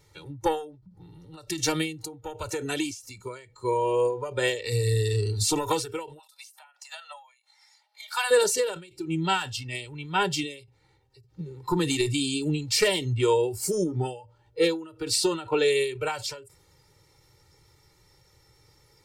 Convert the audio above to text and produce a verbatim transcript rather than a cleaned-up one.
un po' un atteggiamento un po' paternalistico, ecco, vabbè, eh, sono cose però molto distanti da noi. Il Corriere della Sera mette un'immagine, un'immagine, come dire, di un incendio, fumo e una persona con le braccia